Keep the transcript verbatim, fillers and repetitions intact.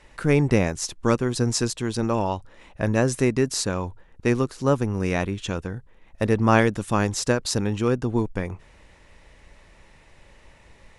Crane danced, brothers and sisters and all, and as they did so, they looked lovingly at each other, and admired the fine steps and enjoyed the whooping.